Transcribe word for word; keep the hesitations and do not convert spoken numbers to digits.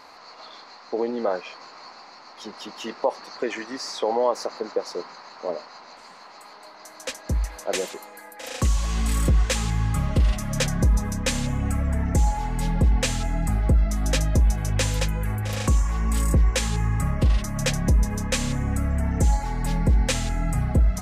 pour une image qui, qui, qui porte préjudice sûrement à certaines personnes. Voilà. À bientôt.